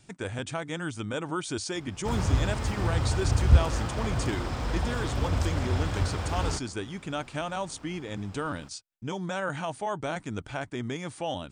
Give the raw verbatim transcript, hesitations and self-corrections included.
The Hedgehog enters the metaverse as Sega joins the N F T ranks this two thousand twenty-two. If there is one thing the Olympics have taught us is that you cannot count out speed and endurance, no matter how far back in the pack they may have fallen.